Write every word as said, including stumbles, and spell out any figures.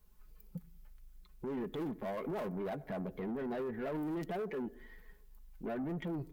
We were too far, well, we had trouble with timber, and I was loaning it out, and there'd been some